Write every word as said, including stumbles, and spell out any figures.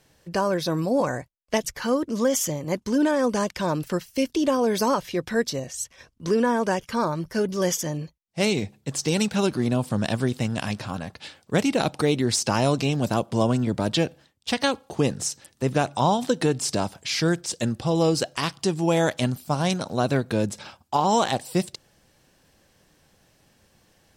dollars or more. That's code LISTEN at Blue Nile dot com for fifty dollars off your purchase. Blue Nile dot com, code LISTEN. Hey, it's Danny Pellegrino from Everything Iconic. Ready to upgrade your style game without blowing your budget? Check out Quince. They've got all the good stuff, shirts and polos, activewear, and fine leather goods, all at fifty